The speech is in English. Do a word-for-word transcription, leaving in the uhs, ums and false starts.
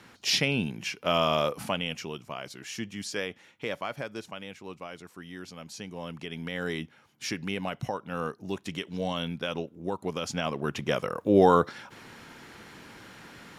change uh, financial advisors? Should you say, hey, if I've had this financial advisor for years and I'm single and I'm getting married, should me and my partner look to get one that'll work with us now that we're together? Or